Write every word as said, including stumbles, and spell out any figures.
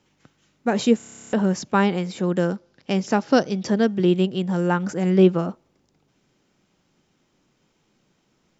but she fractured her spine and shoulder and suffered internal bleeding in her lungs and liver